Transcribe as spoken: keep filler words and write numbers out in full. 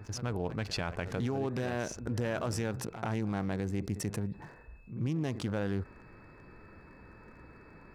ezt meg, megcsinálták. Tehát jó, de, de azért álljunk már meg az épicét, hogy mindenkivel elő